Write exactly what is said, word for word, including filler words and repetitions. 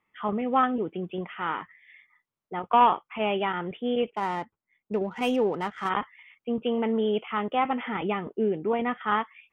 เขาไม่ว่างอยู่จริงๆค่ะแล้วก็พยายามที่จะดูให้อยู่นะคะจริงๆมันมีทางแก้ปัญหาอย่างอื่นด้วยนะคะ